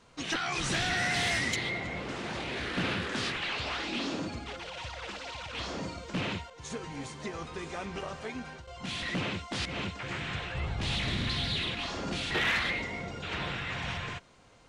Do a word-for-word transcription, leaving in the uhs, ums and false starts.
So you still think I'm bluffing?